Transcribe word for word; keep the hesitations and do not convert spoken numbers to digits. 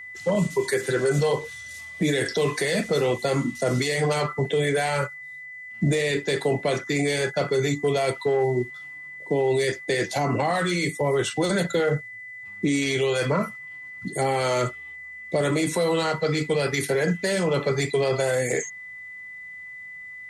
porque es tremendo director que es, pero tam, también la oportunidad de, de compartir esta película con, con este Tom Hardy, Forrest Whitaker y lo demás. Uh, para mí fue una película diferente, una película de